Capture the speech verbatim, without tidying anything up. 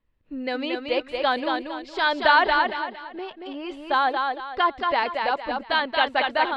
ਨਵੇਂ ਟੈਕਸ ਕਾਨੂੰਨ ਸ਼ਾਨਦਾਰ ਹਨ! ਮੈਂ ਇਸ ਸਾਲ ਘੱਟ ਟੈਕਸ ਦਾ ਭੁਗਤਾਨ ਕਰ ਸਕਦਾ ਹਾਂ!